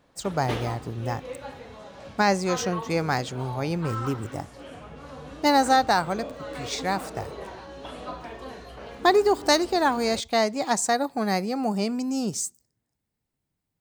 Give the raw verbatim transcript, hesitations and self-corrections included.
رو برگردوندن. بعضیاشون توی مجموعه‌های ملی بودن. به نظر در حال پیشرفتن. ولی دختری که رهایش کردی اثر هنری مهمی نیست.